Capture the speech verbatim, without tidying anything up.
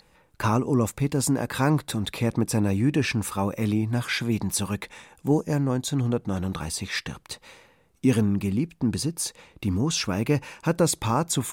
Karl Olof Petersen erkrankt und kehrt mit seiner jüdischen Frau Elli nach Schweden zurück, wo er neunzehnhundertneununddreißig stirbt. Ihren geliebten Besitz, die Moosschwaige, hat das Paar zuvor